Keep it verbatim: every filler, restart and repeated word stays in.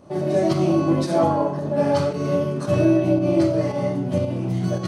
They would talk about it, including you and me.